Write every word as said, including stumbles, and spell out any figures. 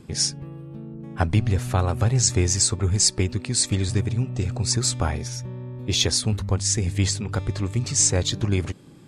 A Bíblia fala várias vezes sobre o respeito que os filhos deveriam ter com seus pais. Este assunto pode ser visto no capítulo vinte e sete do livro